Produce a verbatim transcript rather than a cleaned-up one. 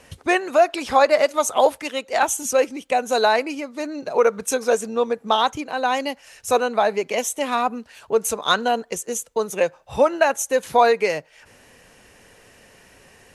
Ich bin wirklich heute etwas aufgeregt. Erstens, weil ich nicht ganz alleine hier bin oder beziehungsweise nur mit Martin alleine, sondern weil wir Gäste haben. Und zum anderen, es ist unsere hundertste Folge.